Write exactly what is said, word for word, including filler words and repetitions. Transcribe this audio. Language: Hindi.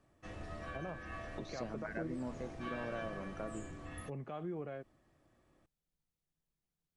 है ना, उससे हमारा भी मोटिव पूरा हो रहा है और उनका भी उनका भी हो रहा है।